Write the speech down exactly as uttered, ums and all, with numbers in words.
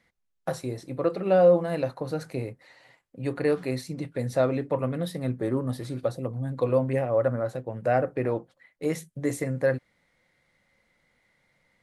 Así es. Y por otro lado, una de las cosas que yo creo que es indispensable, por lo menos en el Perú, no sé si pasa lo mismo en Colombia, ahora me vas a contar, pero es descentralizar